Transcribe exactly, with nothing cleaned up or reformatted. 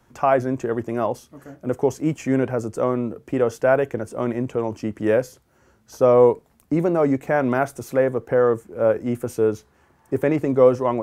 ties into everything else. Okay. And of course, each unit has its own pedostatic and its own internal G P S. So even though you can master slave a pair of uh, ephyses, if anything goes wrong